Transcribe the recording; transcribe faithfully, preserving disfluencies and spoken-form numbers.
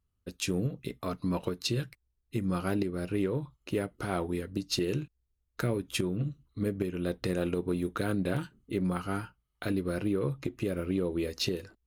achung' e ot moko chiek i mahali wario kia pawi abichiel ka ochung' me bedo latela lobo Uganda i maha ali wario ki piero ario wi achiel.